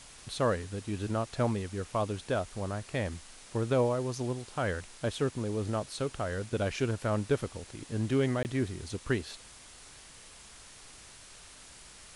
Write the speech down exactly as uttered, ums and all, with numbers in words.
sorry that you did not tell me of your father's death when I came, for though I was a little tired, I certainly was not so tired that I should have found difficulty in doing my duty as a priest.